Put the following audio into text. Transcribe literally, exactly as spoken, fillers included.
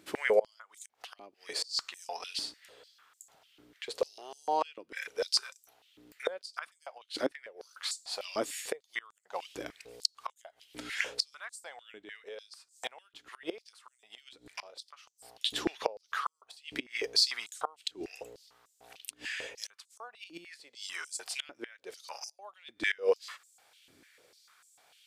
If we want, we can probably scale this just a little bit. That's it. That's. I think that looks. I think that works. So I think we were going to go with that. Okay. So the next thing we're going to do is, in order to create this, we're going to use a special tool called the curve, C V, C V Curve tool, and it's pretty easy to use. It's not that difficult. All we're going to do